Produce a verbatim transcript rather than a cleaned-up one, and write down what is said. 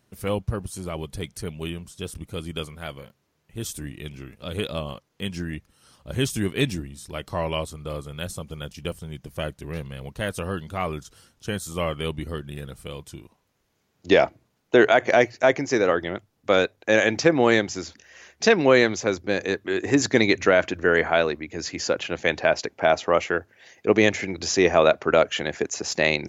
N F L purposes, I would take Tim Williams just because he doesn't have a history injury, a uh, injury, a history of injuries like Carl Lawson does, and that's something that you definitely need to factor in, man. When cats are hurt in college, chances are they'll be hurt in the N F L too. Yeah, there. I, I, I can see that argument, but and, and Tim Williams is Tim Williams has been it, it, he's going to get drafted very highly because he's such a fantastic pass rusher. It'll be interesting to see how that production, if it's sustained